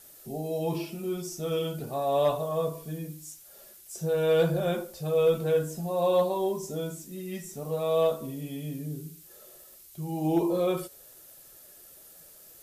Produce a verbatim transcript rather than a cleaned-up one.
O Schlüssel Davids, Zepter des Hauses Israel, du öffnest